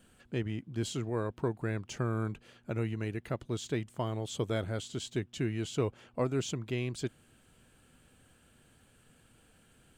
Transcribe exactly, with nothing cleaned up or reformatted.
maybe this is where our program turned. I know you made a couple of state finals, so that has to stick to you. So are there some games that